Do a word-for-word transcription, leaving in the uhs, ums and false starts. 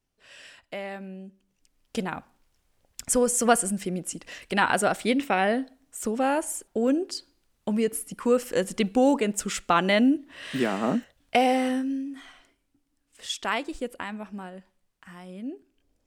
Ähm, genau. So, sowas ist ein Femizid. Genau, also auf jeden Fall sowas. Und um jetzt die Kurve, also den Bogen zu spannen, ja. ähm, steige ich jetzt einfach mal ein